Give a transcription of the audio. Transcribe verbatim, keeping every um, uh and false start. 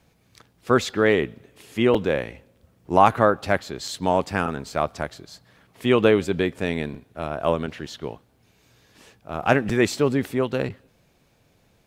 First grade, field day, Lockhart, Texas, small town in South Texas. Field day was a big thing in uh, elementary school. Uh, I don't. Do they still do field day?